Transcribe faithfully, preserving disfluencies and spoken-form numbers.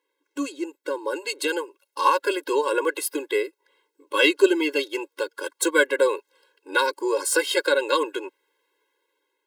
చుట్టూ ఇంతమంది జనం ఆకలితో అలమటిస్తుంటే బైకుల మీద ఇంత ఖర్చు పెట్టడం నాకు అసహ్యకరంగా ఉంటుంది.